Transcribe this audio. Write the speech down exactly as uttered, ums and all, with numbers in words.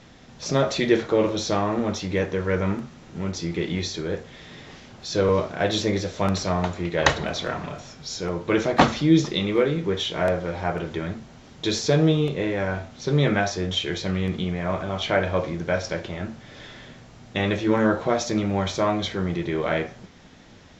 It's not too difficult of a song once you get the rhythm, once you get used to it. So I just think it's a fun song for you guys to mess around with. So, but if I confused anybody, which I have a habit of doing, just send me a uh, send me a message or send me an email, and I'll try to help you the best I can. And if you want to request any more songs for me to do, I